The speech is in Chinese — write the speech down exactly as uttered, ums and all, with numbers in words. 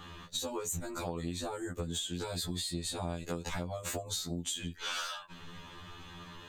稍微参考了一下日本时代所写下来的台湾风俗志，